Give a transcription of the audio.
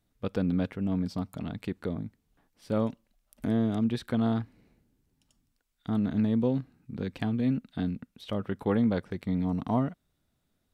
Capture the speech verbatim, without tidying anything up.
but then the metronome is not gonna keep going. So uh, I'm just gonna unenable the count in and start recording by clicking on R.